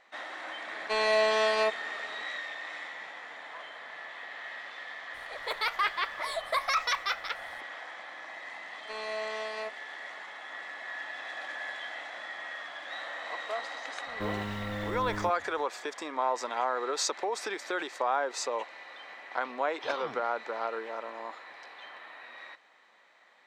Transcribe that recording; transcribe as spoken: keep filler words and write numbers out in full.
We only clocked it about fifteen miles an hour, but it was supposed to do thirty-five, so I might have a bad battery, I don't know.